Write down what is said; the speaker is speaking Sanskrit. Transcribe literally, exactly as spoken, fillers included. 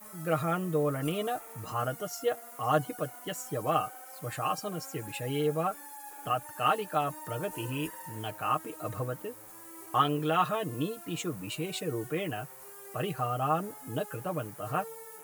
ग्रहान्दोलनेन भारतस्य आधिपत्यस्य वा स्वशासनस्य विषये वा तात्कालिका प्रगतिः न कापि अभवत्। आङ्ग्लाः नीतिषु विशेषरूपेण परिहारान् न कृतवन्तः।